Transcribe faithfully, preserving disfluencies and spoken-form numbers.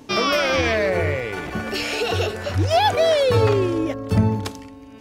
Hooray! Yippee!